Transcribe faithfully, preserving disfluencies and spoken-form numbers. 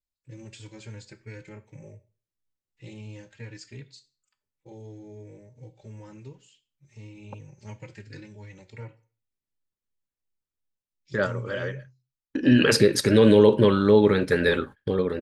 En muchas ocasiones te puede ayudar como eh, a crear scripts o, o comandos eh, a partir del lenguaje natural. Y Claro, a ver, a ver. también, Mm, Es que, es que no, no, lo- no logro entenderlo, no logro